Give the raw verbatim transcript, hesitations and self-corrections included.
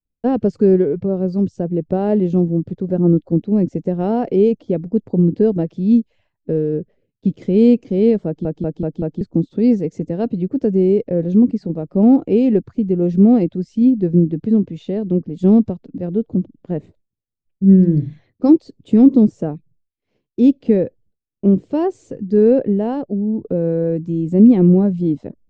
Ah, parce que le par exemple, ça plaît pas, les gens vont plutôt vers un autre canton et cetera et qu'il y a beaucoup de promoteurs, bah, qui, heu, qui créent créent, enfin qui qui qui qui qui se construisent et cetera. Puis du coup, tu as des, heu, logements qui sont vacants et le prix des logements est aussi devenu de plus en plus cher, donc les gens partent vers d'autres cantons. Bref, Mmh. quand tu entends ça et que en face de là où, heu, des amis à moi vivent